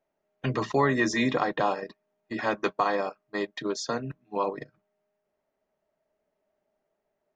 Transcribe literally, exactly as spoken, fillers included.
And before Yazid I died, he had the bay'ah made to his son Muawiyah.